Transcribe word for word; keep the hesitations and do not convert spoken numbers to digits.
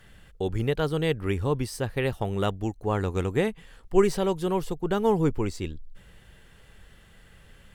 অভিনেতাজনে দৃঢ় বিশ্বাসেৰে সংলাপবোৰ কোৱাৰ লগে লগে পৰিচালকজনৰ চকু ডাঙৰ হৈ পৰিছিল।